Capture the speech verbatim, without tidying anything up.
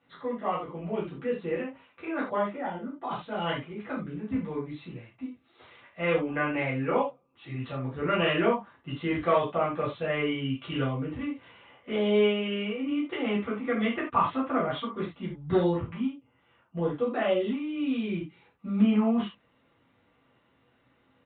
Scontrato con molto piacere che da qualche anno passa anche il cammino dei Borghi Siletti. È un anello, sì diciamo che è un anello, di circa ottantasei chilometri e e niente, praticamente passa attraverso questi borghi molto belli, minus